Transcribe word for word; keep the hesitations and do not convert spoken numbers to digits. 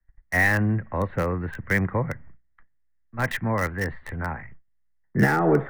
and also the Supreme Court. Much more of this tonight. Now it's